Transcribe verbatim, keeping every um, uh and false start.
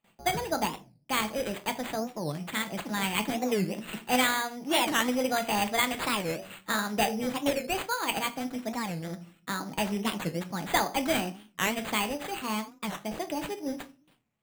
But let me go back. Guys, it is episode four. Time is flying. I can't believe it. And, um, yeah, time is really going fast, but I'm excited, um, that we have made it this far, and I thank you for joining me, um, as we've gotten to this point. So, again, I'm excited to have a special guest with me.